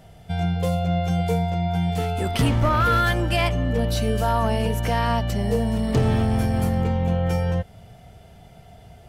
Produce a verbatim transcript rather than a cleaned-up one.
You'll keep on getting what you've always gotten.